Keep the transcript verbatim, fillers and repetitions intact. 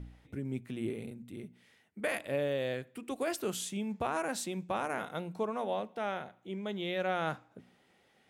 i primi clienti. Beh, eh, tutto questo si impara, si impara ancora una volta in maniera